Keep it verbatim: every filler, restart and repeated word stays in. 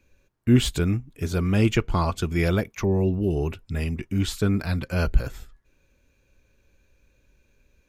Euston is a major part of the electoral ward named Euston and Urpeth.